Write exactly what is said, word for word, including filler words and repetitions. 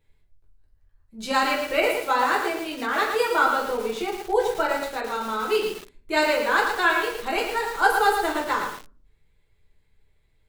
જ્યારે પ્રેસ દ્વારા તેમની નાણાકીય બાબતો વિશે પૂછપરછ કરવામાં આવી ત્યારે રાજકારણી ખરેખર અસ્વસ્થ હતા.